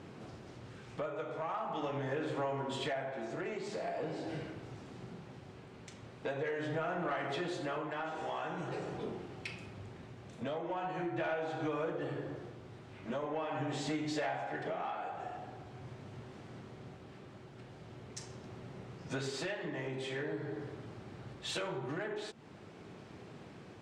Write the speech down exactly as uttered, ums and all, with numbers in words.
But the problem is, Romans chapter three says that there is none righteous, no, not one. No one who does good, no one who seeks after God. The sin nature so grips